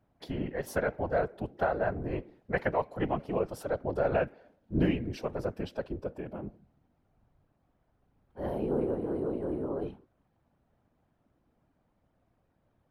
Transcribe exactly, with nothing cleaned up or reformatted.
ki egy szerepmodell tudtál lenni, neked akkoriban ki volt a szerepmodelled női műsorvezetés tekintetében? Jaj, jaj, jaj, jaj, jaj.